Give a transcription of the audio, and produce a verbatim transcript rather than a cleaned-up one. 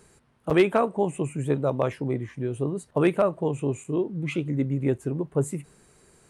Amerikan konsolosluğu üzerinden başvurmayı düşünüyorsanız, Amerikan konsolosluğu bu şekilde bir yatırımı pasif